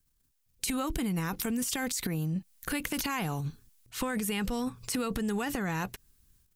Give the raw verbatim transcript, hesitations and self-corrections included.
To open an app from the Start screen, click the tile. For example, to open the Weather app,